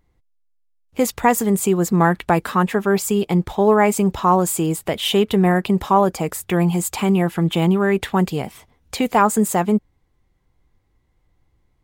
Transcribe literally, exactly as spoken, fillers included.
His presidency was marked by controversy and polarizing policies that shaped American politics during his tenure from January twentieth, two thousand seven